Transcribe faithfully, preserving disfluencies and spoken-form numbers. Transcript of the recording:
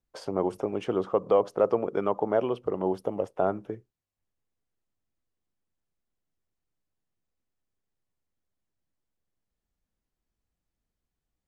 Pues, me gustan mucho los hot dogs. Trato mu- de no comerlos, pero me gustan bastante.